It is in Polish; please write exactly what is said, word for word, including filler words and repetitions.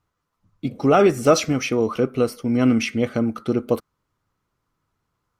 I kulawiec zaśmiał się ochryple, stłumionym śmiechem, który pod